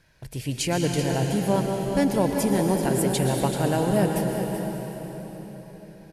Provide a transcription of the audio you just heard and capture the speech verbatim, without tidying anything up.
Artificială generativă pentru a obține nota zece la bacalaureat.